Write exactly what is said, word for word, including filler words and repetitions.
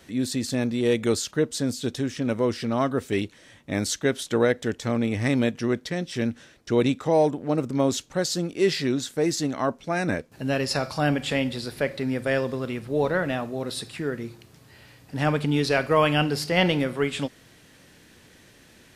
U C San Diego Scripps Institution of Oceanography and Scripps director Tony Haymet drew attention to what he called one of the most pressing issues facing our planet. And that is how climate change is affecting the availability of water and our water security, and how we can use our growing understanding of regional